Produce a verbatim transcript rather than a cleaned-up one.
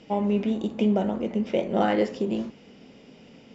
or maybe eating but not getting fat no lah just kidding